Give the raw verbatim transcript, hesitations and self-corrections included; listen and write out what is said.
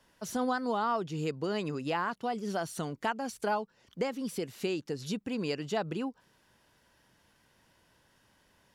A atualização anual de rebanho e a atualização cadastral devem ser feitas de primeiro de abril